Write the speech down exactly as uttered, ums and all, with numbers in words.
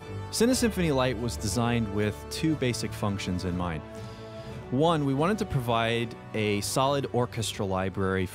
Cinesymphony Lite was designed with two basic functions in mind. One, we wanted to provide a solid orchestra library